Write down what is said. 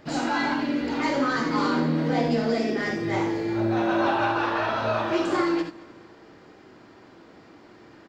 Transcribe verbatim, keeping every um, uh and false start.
And my heart when you're laying on bed.